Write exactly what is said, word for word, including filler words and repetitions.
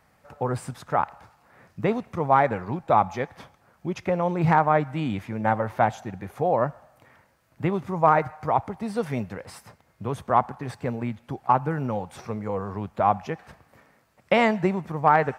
or a subscribe. They would provide a root object, which can only have I D if you never fetched it before. They would provide properties of interest. Those properties can lead to other nodes from your root object. And they would provide a